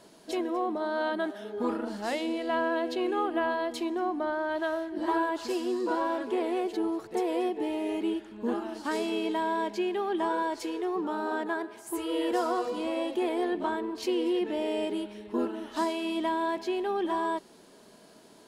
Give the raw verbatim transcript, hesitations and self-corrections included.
Cinomanan, hurhay lacino, lacinomanan, lacin barge juchte beri, hurhay lacino, lacinomanan, sirok yegel banchi beri, hurhay lacino, lacino.